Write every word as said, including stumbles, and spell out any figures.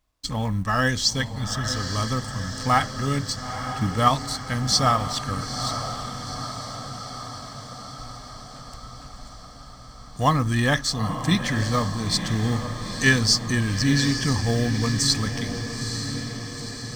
on various thicknesses of leather from flat goods to belts and saddle skirts. One of the excellent features of this tool is it is easy to hold when slicking.